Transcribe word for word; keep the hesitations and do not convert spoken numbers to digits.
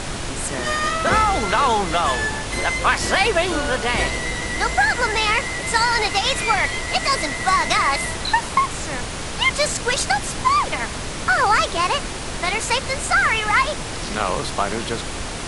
sir. No, no, no. For saving the day. No problem there. It's all in a day's work. It doesn't bug us. Professor, you just squished that spider. Oh, I get it. Better safe than sorry, right? No, spiders just